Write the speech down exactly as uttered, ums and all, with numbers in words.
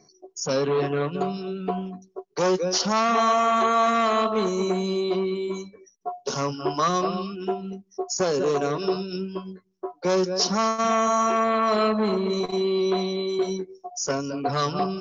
शरणं गच्छामि धम्मं शरणं गच्छामि संघं